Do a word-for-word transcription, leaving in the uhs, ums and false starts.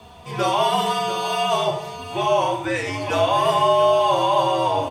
لا و ویلا